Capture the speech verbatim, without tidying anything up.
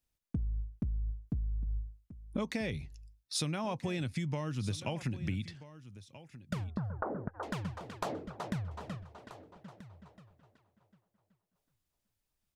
Okay, so now I'll play in a few bars of this alternate beat.